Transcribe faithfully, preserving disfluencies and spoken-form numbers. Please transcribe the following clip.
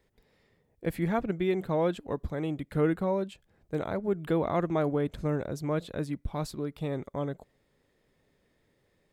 If you happen to be in college or planning to go to college, then I would go out of my way to learn as much as you possibly can on a